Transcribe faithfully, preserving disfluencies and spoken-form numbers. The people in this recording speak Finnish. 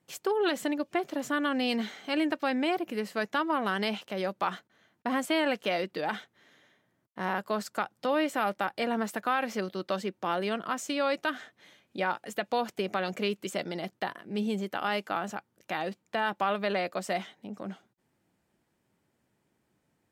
tullessa, niin kuin Petra sanoi, niin elintapojen merkitys voi tavallaan ehkä jopa vähän selkeytyä, ää, koska toisaalta elämästä karsiutuu tosi paljon asioita ja sitä pohtii paljon kriittisemmin, että mihin sitä aikaansa käyttää, palveleeko se niin kuin